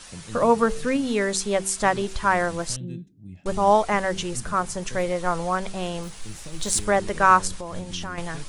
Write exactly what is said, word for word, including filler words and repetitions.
For over three years he had studied tirelessly, with all energies concentrated on one aim, to spread the gospel in China.